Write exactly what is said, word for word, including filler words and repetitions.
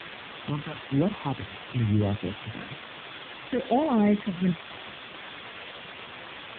What happened in the U S yesterday? So all eyes have been